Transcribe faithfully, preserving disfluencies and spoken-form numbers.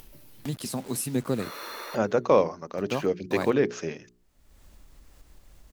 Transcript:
amis qui sont aussi mes collègues. Ah, d'accord. Donc, alors tu joues avec tes Ouais. collègues, c'est